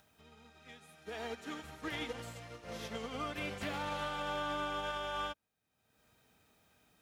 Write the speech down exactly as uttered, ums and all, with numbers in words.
Is there to free us? Should he die?